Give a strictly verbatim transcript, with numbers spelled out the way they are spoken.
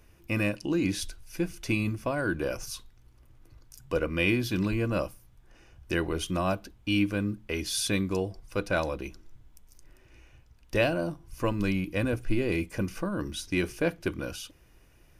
and at least fifteen fire deaths. But amazingly enough, there was not even a single fatality. Data from the N F P A confirms the effectiveness